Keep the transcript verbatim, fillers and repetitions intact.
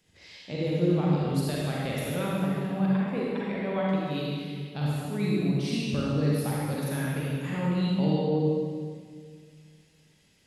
And then little by little, stuff like that. So then I was like, "You know what? I could I know I can get a free or cheaper website for the time being. I don't need all